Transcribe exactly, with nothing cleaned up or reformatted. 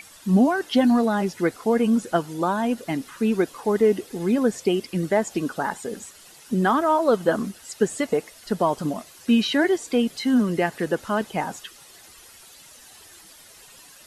More generalized recordings of live and pre-recorded real estate investing classes, not all of them specific to Baltimore. Be sure to stay tuned after the podcast